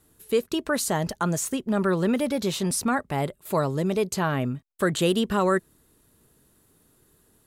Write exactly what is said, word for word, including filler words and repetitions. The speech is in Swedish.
fifty percent on the Sleep Number limited edition smart bed for a limited time. For J D Power